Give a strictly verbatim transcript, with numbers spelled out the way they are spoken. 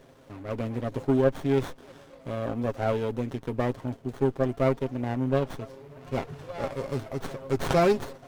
Nou, wij denken dat het een goede optie is. Uh, omdat hij uh, denk ik buitengewoon veel kwaliteit heeft, met name in de opzet. Ja, uh, het, het, het schijnt